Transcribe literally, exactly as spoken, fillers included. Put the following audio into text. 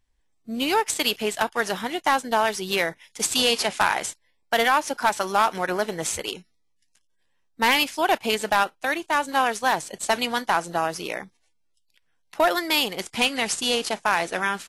New York City pays upwards of one hundred thousand dollars a year to C H F Is, but it also costs a lot more to live in this city. Miami, Florida pays about thirty thousand dollars less at seventy-one thousand dollars a year. Portland, Maine is paying their C H F Is around